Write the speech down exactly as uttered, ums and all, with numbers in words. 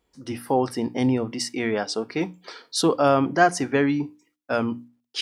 default in any of these areas. Okay, so um that's a very um